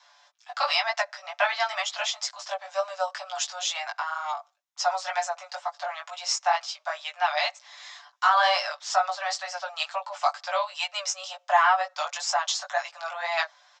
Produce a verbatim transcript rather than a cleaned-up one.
Ako vieme, tak nepravidelný menštruačný cyklus trápi veľmi veľké množstvo žien a samozrejme za týmto faktorom nebude stať iba jedna vec, ale samozrejme stojí za to niekoľko faktorov. Jedným z nich je práve to, čo sa častokrát ignoruje,